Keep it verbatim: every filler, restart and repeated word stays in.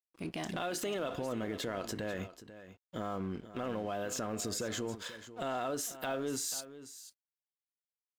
again. I was thinking about pulling my guitar out today. Um, I don't know why that sounds so sexual. Uh, I was, I was